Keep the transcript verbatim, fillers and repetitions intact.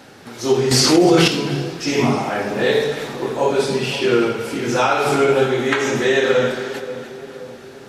so historischen Thema einlädt und ob es nicht äh, viel saalfüllender gewesen wäre,